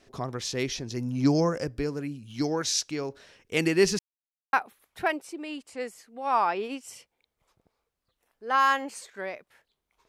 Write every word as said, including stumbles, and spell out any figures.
conversations in your ability, your skill, and it is a about twenty metres wide land strip